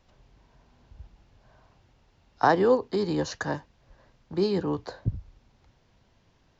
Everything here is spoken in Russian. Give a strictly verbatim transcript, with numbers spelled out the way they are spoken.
орел и решка бейрут